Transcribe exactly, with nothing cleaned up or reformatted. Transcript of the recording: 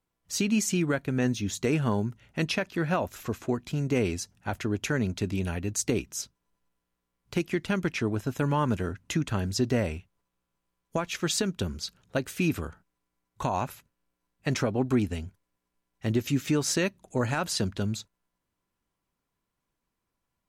C D C recommends you stay home and check your health for fourteen days after returning to the United States. Take your temperature with a thermometer two times a day. Watch for symptoms like fever, cough, and trouble breathing. And if you feel sick or have symptoms,